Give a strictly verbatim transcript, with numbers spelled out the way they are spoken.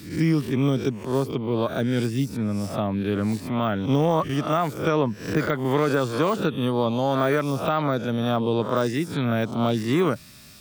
ну, это просто было омерзительно, на самом деле, максимально. Но Вьетнам в целом, ты как бы вроде ждешь от него, но, наверное, самое для меня было поразительное — это Мальдивы.